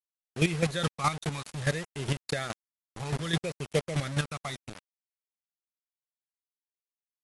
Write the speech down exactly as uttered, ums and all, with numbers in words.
ଦୁଇ ହଜାର ପାଞ୍ଚ ମସିହାରେ ଏହି ଚା ଭୌଗୋଳିକ ସୂଚକ ମାନ୍ୟତା ପାଇଥିଲା।